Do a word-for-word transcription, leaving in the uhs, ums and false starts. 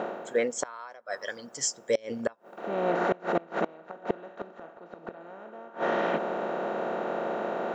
un'influenza araba, è veramente stupenda. Sì, sì, sì, sì, infatti ho letto un sacco su Granada.